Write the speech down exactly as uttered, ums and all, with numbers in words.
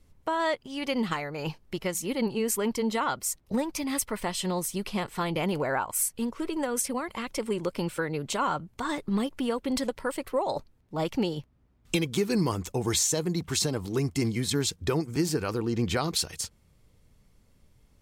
But you didn't hire me because you didn't use LinkedIn Jobs. LinkedIn has professionals you can't find anywhere else, including those who aren't actively looking for a new job, but might be open to the perfect role, like me. In a given month, over seventy percent of LinkedIn users don't visit other leading job sites.